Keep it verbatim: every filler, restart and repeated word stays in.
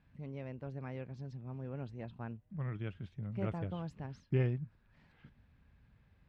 y Eventos de Mallorca Sensefa. Muy buenos días, Juan. Buenos días, Cristina. ¿Qué Gracias. tal? ¿Cómo estás? Bien.